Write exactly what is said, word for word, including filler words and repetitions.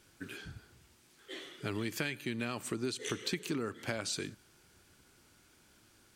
And we thank you now for this particular passage.